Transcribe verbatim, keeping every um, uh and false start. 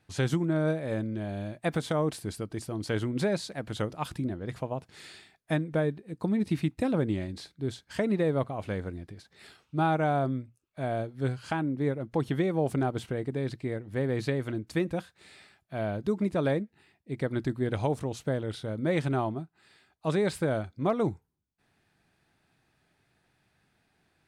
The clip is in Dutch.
seizoenen en uh, episodes. Dus dat is dan seizoen zes, episode achttien en weet ik veel wat. En bij Community Feed tellen we niet eens. Dus geen idee welke aflevering het is. Maar um, uh, we gaan weer een potje Weerwolven nabespreken. Deze keer W W zevenentwintig. Uh, doe ik niet alleen. Ik heb natuurlijk weer de hoofdrolspelers uh, meegenomen. Als eerste Marlou.